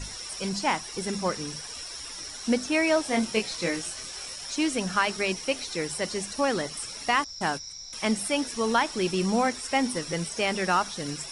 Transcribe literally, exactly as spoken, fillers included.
in check is important. Materials and fixtures. Choosing high-grade fixtures such as toilets, bathtubs, and sinks will likely be more expensive than standard options.